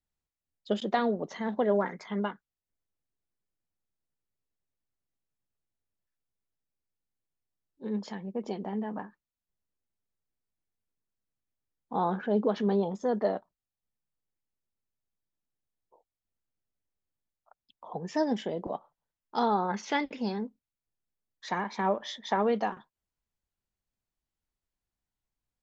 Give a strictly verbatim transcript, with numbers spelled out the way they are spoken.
就是当午餐或者晚餐吧。嗯，想一个简单的吧。哦，水果什么颜色的？红色的水果。哦，酸甜，啥啥啥味道？